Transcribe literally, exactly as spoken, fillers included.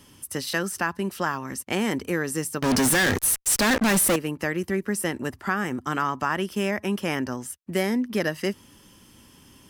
to show-stopping flowers and irresistible desserts. Start by saving thirty-three percent with Prime on all body care and candles. Then get a fifty